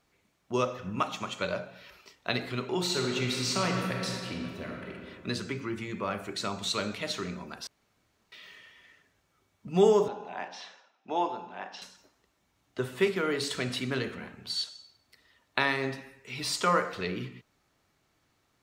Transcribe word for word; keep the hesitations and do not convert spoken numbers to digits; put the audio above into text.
work much, much better. And it can also reduce the side effects of chemotherapy. And there's a big review by, for example, Sloan Kettering on that. More than that, more than that, the figure is twenty milligrams. And historically,